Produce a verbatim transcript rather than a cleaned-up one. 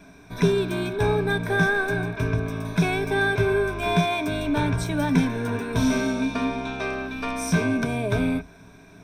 霧の中気だるげに街は眠る